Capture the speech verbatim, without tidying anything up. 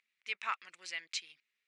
The apartment was empty.